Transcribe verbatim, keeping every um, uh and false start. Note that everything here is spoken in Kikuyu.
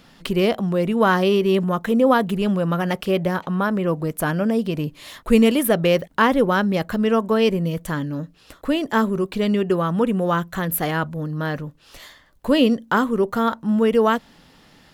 Kire mweri wa ĩrĩ mwaka-inĩ wa ngiri ĩmwe magana kenda ma mĩrongo ĩtano na igĩrĩ. Queen Elizabeth arĩ wa mĩaka mĩrongo ĩrĩ na ĩtano. Queen ahurũkire nĩ ũndũ wa mũrimũ wa cancer ya bone marrow. Queen ahurũka mwĩrĩ wa